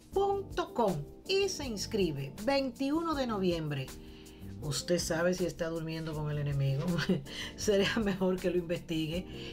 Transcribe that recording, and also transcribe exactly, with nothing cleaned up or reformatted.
punto com y se inscribe veintiuno de noviembre. Usted sabe si está durmiendo con el enemigo. Sería mejor que lo investigue